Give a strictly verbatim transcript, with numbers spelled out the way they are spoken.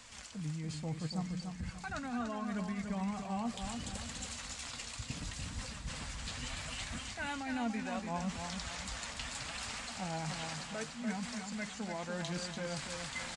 It'll be useful for something. I don't know how long it'll be going off. Yeah, it might not be that long. Uh, but, you know, some extra water just to